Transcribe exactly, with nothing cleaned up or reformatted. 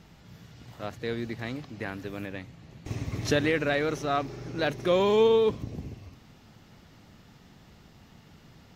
रास्ते का व्यू दिखाएंगे, ध्यान से बने रहें। चलिए ड्राइवर साहब, लेट्स गो।